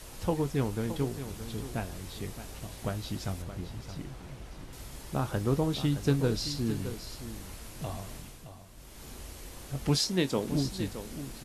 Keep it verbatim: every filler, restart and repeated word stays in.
透过这种东西就就带来一些关系上的连接。那很多东西真的是啊啊，不是那种物质。